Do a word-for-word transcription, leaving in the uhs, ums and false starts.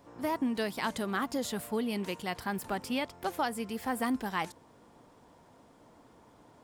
werden durch automatische Folienwickler transportiert, bevor sie die Versandbereitschaft